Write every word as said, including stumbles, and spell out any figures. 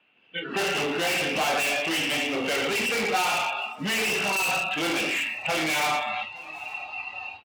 The crystal created by that three-dimensional surface. These things are really hard to image, coming out